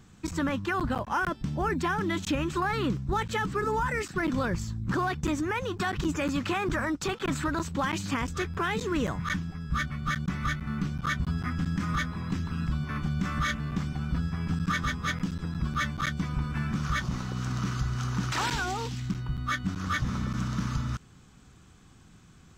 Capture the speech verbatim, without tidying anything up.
to make you go up or down to change lane. Watch out for the water sprinklers. Collect as many duckies as you can to earn tickets for the Splashtastic prize wheel.